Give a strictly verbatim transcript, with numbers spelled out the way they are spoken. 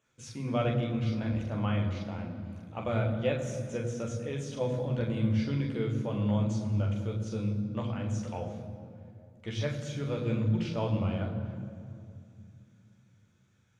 Das Wien war dagegen schon ein echter Meilenstein. Aber jetzt setzt das Elsdorfer Unternehmen Schönecke von neunzehnhundertvierzehn noch eins drauf. Geschäftsführerin Ruth Staudenmeier